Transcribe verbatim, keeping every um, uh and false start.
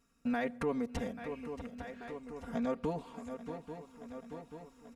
nitromethane. N O two